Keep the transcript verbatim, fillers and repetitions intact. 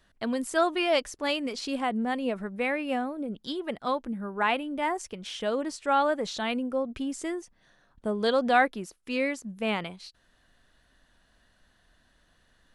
And when Sylvia explained that she had money of her very own and even opened her writing desk and showed Estralla the shining gold pieces, the little darky's fears vanished.